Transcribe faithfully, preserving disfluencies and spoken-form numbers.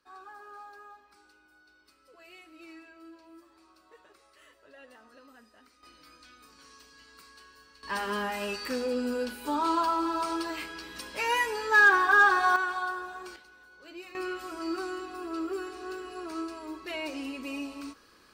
with you. Wala lang, wala makanta. I could fall in love with you, baby.